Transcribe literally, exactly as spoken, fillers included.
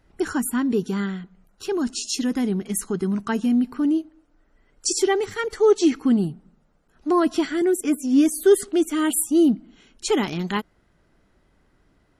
میخواستم بگم که ما چیچی را داریم از خودمون قایم میکنیم. چیچی را میخوام توجیه کنیم. ما که هنوز از یه سوسک میترسیم، چرا اینقدر